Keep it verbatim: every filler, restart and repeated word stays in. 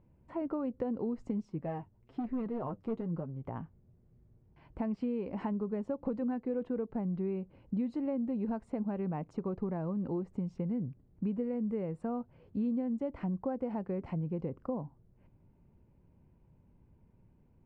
살고 있던 오스틴 씨가 기회를 얻게 된 겁니다. 당시 한국에서 고등학교를 졸업한 뒤 뉴질랜드 유학 생활을 마치고 돌아온 오스틴 씨는 미들랜드에서 이 년제 단과대학을 다니게 됐고